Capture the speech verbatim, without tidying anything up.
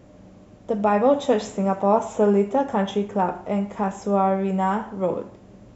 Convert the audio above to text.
The Bible Church Singapore Seletar Country Club and Casuarina Road